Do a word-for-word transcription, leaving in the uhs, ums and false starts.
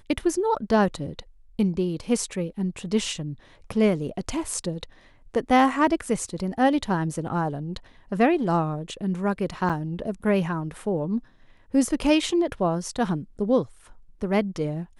It was not doubted, indeed history and tradition clearly attested, that there had existed in early times in Ireland a very large and rugged hound of greyhound form, whose vocation it was to hunt the wolf, the red deer,